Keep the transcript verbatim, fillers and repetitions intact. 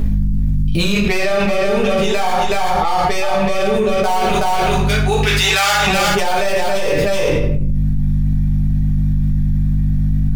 ई पेरम्बरू जिला जिला आ पेरम्बरू तालुक तालुक उप जिला मुख्यालय है।